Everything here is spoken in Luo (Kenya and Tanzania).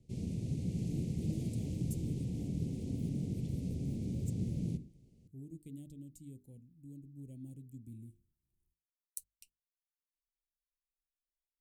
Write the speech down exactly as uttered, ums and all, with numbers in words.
Uhuru Kenyatta notiyo kod duond bura mar Jubilee.